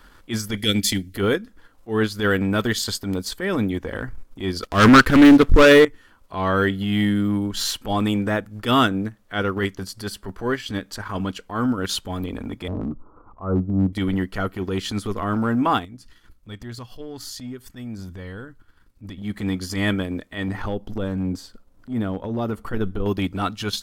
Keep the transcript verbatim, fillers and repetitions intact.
Is the gun too good, or is there another system that's failing you there? Is armor coming into play? Are you spawning that gun at a rate that's disproportionate to how much armor is spawning in the game? Are you doing your calculations with armor in mind? Like, there's a whole sea of things there that you can examine and help lend, you know, a lot of credibility, not just